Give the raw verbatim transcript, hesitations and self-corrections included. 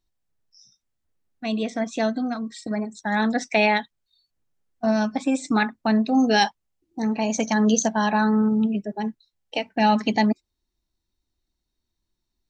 media sosial tuh nggak sebanyak sekarang. Terus kayak eh, apa sih smartphone tuh nggak yang kayak secanggih sekarang gitu kan. Kayak kalau kita mis-